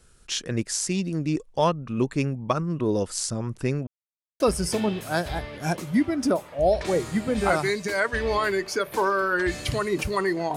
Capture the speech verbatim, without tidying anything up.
an exceedingly odd-looking bundle of something. So, so someone, I, I, you've been to all, wait, you've been to... I've been to everyone except for twenty twenty-one.